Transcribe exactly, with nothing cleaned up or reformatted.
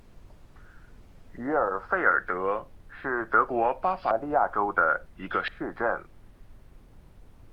于尔费尔德是德国巴伐利亚州的一个市镇。